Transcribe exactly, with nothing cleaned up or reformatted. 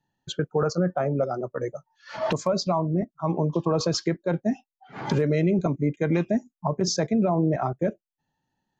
इसमें थोड़ा सा ना टाइम लगाना पड़ेगा। तो फर्स्ट राउंड में हम उनको थोड़ा सा स्किप करते हैं, रिमेनिंग कंप्लीट कर लेते हैं और फिर सेकंड राउंड में आकर